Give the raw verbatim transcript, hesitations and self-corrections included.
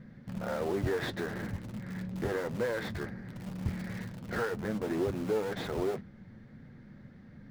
Uh, we just uh, did our best to hurry him, but he wouldn't do it, so we'll